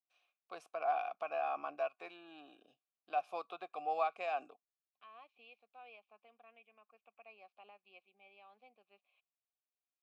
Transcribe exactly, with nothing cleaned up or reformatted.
Pues para para mandarte el las fotos de cómo va quedando. Ah, sí, eso todavía está temprano y yo me acuesto por ahí hasta las diez y media, once, entonces